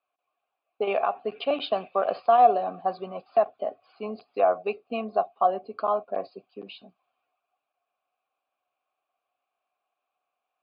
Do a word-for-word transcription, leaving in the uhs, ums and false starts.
Their application for asylum has been accepted since they are victims of political persecution.